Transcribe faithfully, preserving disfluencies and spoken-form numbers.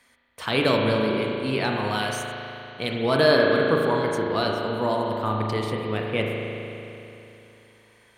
title really in E M L S, and what a what a performance it was overall in the competition. He went he had